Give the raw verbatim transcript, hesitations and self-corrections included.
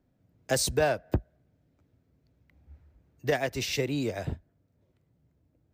أسباب دعت الشريعة